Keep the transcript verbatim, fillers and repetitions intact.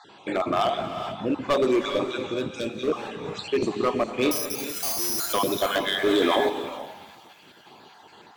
முன்பகுதியில் வந்து திருச்செந்தூர் ஸ்ரீ சுப்பிரமணிய வந்து கணக்கு புரியலாம்.